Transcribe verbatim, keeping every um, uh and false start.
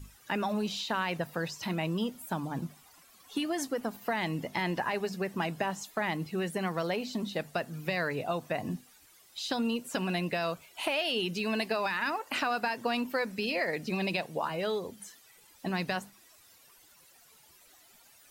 I'm always shy the first time I meet someone. He was with a friend, and I was with my best friend who is in a relationship but very open. She'll meet someone and go, "Hey, do you want to go out? How about going for a beer? Do you want to get wild?" And my best